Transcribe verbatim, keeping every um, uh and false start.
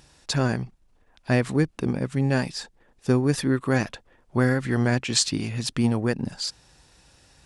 time. I have whipped them every night, though with regret, whereof your majesty has been a witness.